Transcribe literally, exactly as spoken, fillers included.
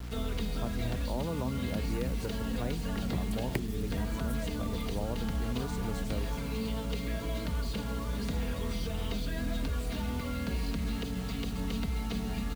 But he had all along the idea that the plays are more revealing influenced by a broad and humorous illustration.